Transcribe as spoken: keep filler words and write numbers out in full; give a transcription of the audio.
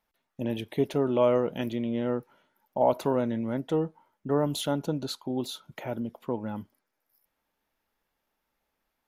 An educator, lawyer, engineer, author and inventor, Durham strengthened the school's academic program.